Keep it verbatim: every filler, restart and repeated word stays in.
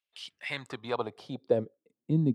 k- him to be able to keep them in the